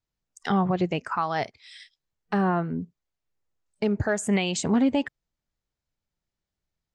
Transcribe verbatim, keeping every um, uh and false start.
oh, what do they call it? Um, impersonation. What do they